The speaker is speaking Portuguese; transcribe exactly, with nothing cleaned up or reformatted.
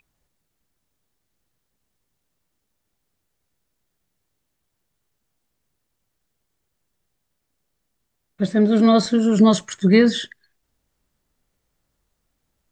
Depois temos os nossos, os nossos portugueses.